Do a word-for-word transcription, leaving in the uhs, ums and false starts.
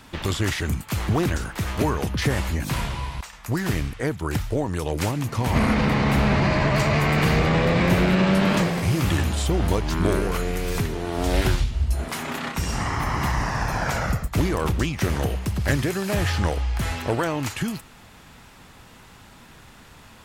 Position, winner, world champion. We're in every Formula One car. And in so much more. We are regional and international. Around two